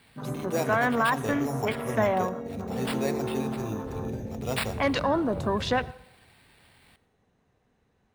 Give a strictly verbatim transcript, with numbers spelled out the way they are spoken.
The Stern Lassen set sail. لقيته دايما شريط المدرسة. And on the tall ship,